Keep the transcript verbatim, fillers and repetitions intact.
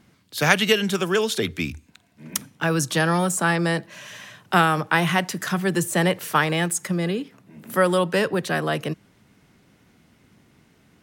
So how'd you get into the real estate beat? I was general assignment. Um, I had to cover the Senate Finance Committee for a little bit, which I like.